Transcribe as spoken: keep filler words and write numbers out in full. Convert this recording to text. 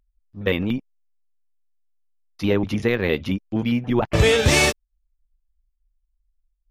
Beni. Si eugise regi, uvidio.